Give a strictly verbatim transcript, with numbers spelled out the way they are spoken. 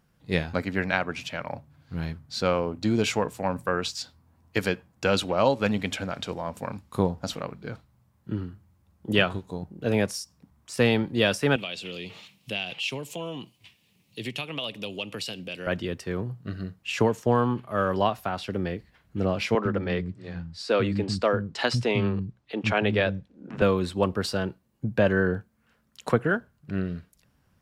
Yeah. Like if you're an average channel. Right. So do the short form first. If it does well, then you can turn that into a long form. Cool. That's what I would do. Mm-hmm. Yeah. Cool, cool. I think that's same. Yeah. Same advice really. That short form, if you're talking about like the one percent better idea too, mm-hmm. short form are a lot faster to make and they're a lot shorter to make. Yeah. So you can start testing and trying to get those one percent better quicker. Mm.